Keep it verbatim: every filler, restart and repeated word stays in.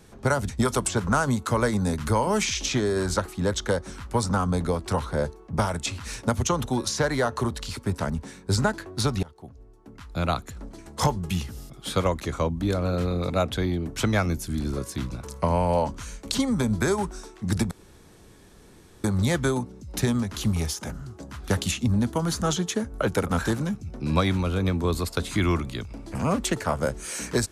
Prawda. I oto przed nami kolejny gość. Za chwileczkę poznamy go trochę bardziej. Na początku seria krótkich pytań. Znak zodiaku. Rak. Hobby. Szerokie hobby, ale raczej przemiany cywilizacyjne. O, kim bym był, gdybym nie był tym, kim jestem? Jakiś inny pomysł na życie? Alternatywny? Moim marzeniem było zostać chirurgiem. O, ciekawe.